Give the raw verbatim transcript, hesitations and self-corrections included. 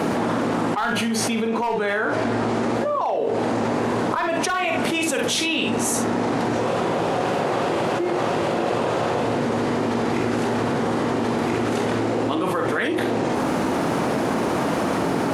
Aren't you Stephen Colbert? No. I'm a giant piece of cheese. Want to go for a drink?